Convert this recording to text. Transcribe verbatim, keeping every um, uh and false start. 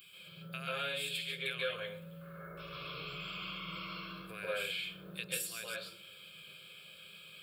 I should get going. Flash, it's Slice.